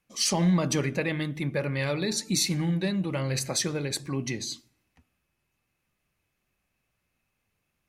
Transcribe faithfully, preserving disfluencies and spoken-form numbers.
Són majoritàriament impermeables i s'inunden durant l'estació de les pluges.